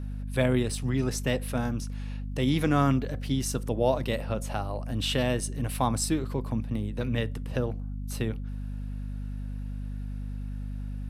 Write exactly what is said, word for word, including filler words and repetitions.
various real estate firms. They even owned a piece of the Watergate Hotel and shares in a pharmaceutical company that made the pill too.